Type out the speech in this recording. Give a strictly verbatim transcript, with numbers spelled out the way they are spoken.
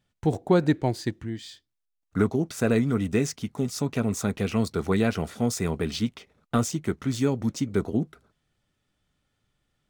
Pourquoi dépenser plus? Le groupe Salahin Holidays qui compte cent quarante-cinq agences de voyage en France et en Belgique, ainsi que plusieurs boutiques de groupe,